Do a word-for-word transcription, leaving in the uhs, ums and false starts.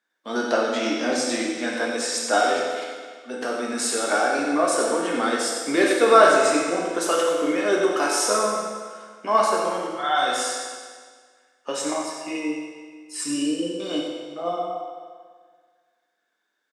quando eu estava de, antes de, de entrar nesse estágio, eu estava indo nesse horário e, nossa, é bom demais. Primeiro fica vazio, segundo o pessoal de cumprimento, educação, nossa, é bom demais. Fala assim, nossa, que sim, não.